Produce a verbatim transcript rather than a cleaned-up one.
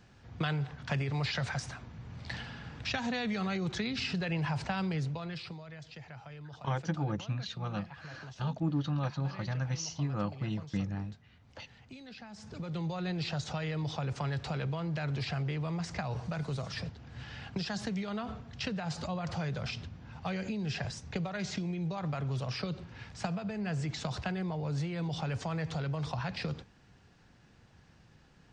من قدیر مشرف هستم. شهر ویانا اتریش در این هفته میزبان شماری از چهره‌های مخالف 啊，这个我听说了。然后孤独终了之后，好像那个希俄会回来。این نشست و دنبال نشست‌های مخالفان طالبان در دوشنبه و مسکو برگزار شد. نشست ویانا چه دستاوردهایی داشت؟ آیا این نشست که برای سیومین بار برگزار شد سبب نزدیک ساختن موازی مخالفان طالبان خواهد شد؟